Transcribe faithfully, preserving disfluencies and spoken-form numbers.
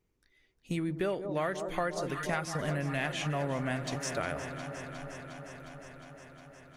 He rebuilt large parts of the castle in a national romantic style.